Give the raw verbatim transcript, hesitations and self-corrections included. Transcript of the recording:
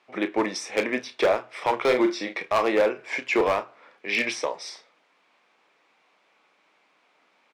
les polices Helvetica, Franklin Gothic, Arial, Futura, Gilles Sens.